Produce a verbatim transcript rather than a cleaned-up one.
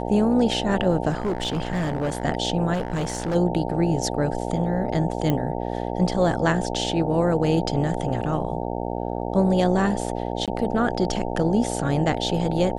The only shadow of a hope she had was that she might by slow degrees grow thinner and thinner, until at last she wore away to nothing at all. Only alas, she could not detect the least sign that she had yet